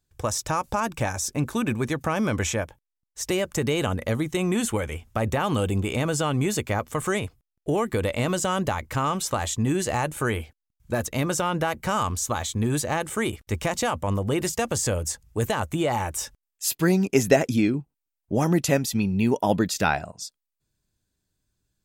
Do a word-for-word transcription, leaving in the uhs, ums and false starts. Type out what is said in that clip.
plus top podcasts included with your Prime membership. Stay up to date on everything newsworthy by downloading the Amazon Music app for free or go to amazon.com slash news ad free. That's amazon.com slash news ad free to catch up on the latest episodes without the ads. Spring, is that you? Warmer temps mean new Allbirds styles.